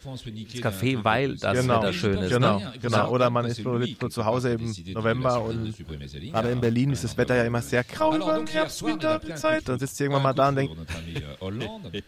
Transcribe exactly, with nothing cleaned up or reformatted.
ins Café, weil das genau. Wetter schön ist. Genau, ne? genau. Oder man ist nur, nur zu Hause im November und gerade in Berlin ist das Wetter ja immer sehr grau über Herbst, Winterzeit. Dann sitzt du irgendwann mal da und denkt,